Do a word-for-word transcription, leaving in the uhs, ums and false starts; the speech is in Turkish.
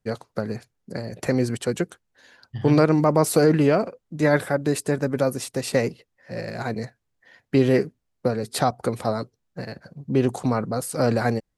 Yok böyle e, temiz bir çocuk. Aha. Bunların babası ölüyor. Diğer kardeşleri de biraz işte şey e, hani biri böyle çapkın falan, e, biri kumarbaz, öyle hani